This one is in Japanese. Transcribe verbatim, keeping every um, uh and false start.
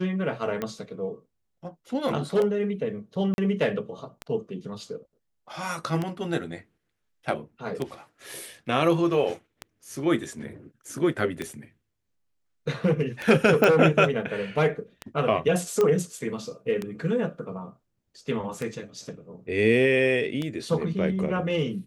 えんぐらい払いましたけど、あ、そうなんですか。トンネルみたいな、トンネルみたいなとこは通っていきましたよ。ああ、関門トンネルね。多分。はい。そうか。なるほど。すごいですね。すごい旅ですね。でもこういう旅なんかね、バイク、あの、あ、安すごい安く済みました。えー、いくらやったかな、ちょっと今忘れちゃいましたけど、ええ、いいですね。食費バイクあるの。がメイン